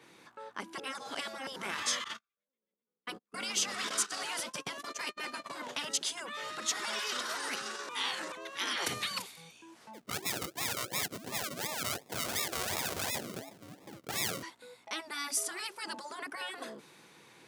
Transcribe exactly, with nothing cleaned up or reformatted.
I found a family badge. I'm pretty sure it still use it to infiltrate Megacorp H Q, but you're gonna need to hurry. And, uh, sorry for the balloonogram.